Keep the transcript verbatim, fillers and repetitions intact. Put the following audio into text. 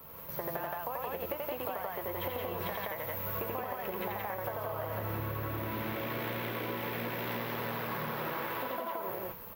in about forty to fifty flights of the training instructor before they can track our solo.